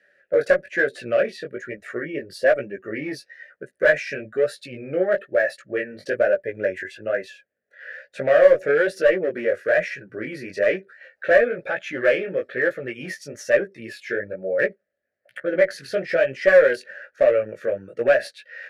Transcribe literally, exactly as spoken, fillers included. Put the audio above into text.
Now, temperatures tonight are between three and seven degrees, with fresh and gusty northwest winds developing later tonight. Tomorrow, Thursday, will be a fresh and breezy day. Cloud and patchy rain will clear from the east and southeast during the morning, with a mix of sunshine and showers following from the west.